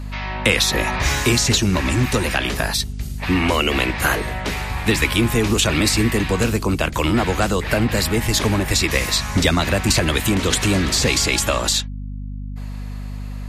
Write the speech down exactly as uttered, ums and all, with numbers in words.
Ese, ese es un momento Legalitas. Monumental. Desde quince euros al mes siente el poder de contar con un abogado tantas veces como necesites. Llama gratis al novecientos cien seiscientos sesenta y dos.